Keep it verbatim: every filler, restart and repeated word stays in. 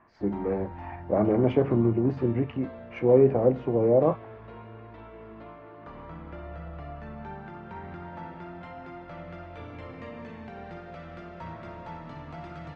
بس ال- يعني انا شايف ان لويس انريكي شويه عيال صغيره.